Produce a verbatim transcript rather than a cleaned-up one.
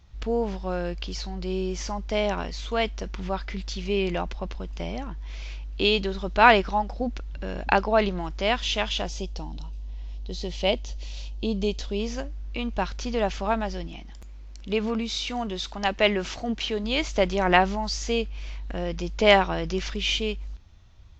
pauvres euh, qui sont des sans-terre souhaitent pouvoir cultiver leur propre terre. Et d'autre part, les grands groupes euh, agroalimentaires cherchent à s'étendre. De ce fait, ils détruisent une partie de la forêt amazonienne. L'évolution de ce qu'on appelle le front pionnier, c'est-à-dire l'avancée euh, des terres euh, défrichées